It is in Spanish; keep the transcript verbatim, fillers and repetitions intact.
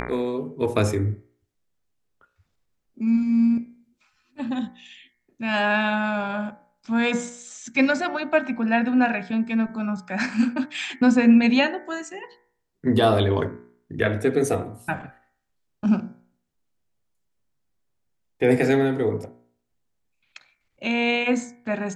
o, o fácil? Mm, ah, pues que no sea muy particular de una región que no conozca. No sé, ¿en mediano puede ser? Ya, dale, voy. Ya lo estoy pensando. A ver. Ujú. Tienes que hacerme una pregunta. Es terrestre.